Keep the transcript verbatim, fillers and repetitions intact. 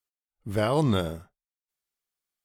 Wärme.